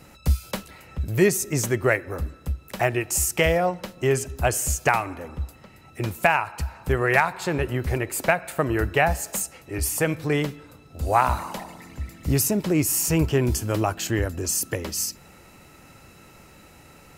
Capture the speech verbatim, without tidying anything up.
This is the Great Room, and its scale is astounding. In fact, the reaction that you can expect from your guests is simply, wow. You simply sink into the luxury of this space.